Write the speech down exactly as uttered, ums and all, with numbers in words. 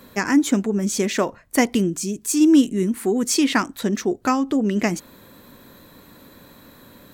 安全部门携手，在顶级机密云服务器上存储高度敏感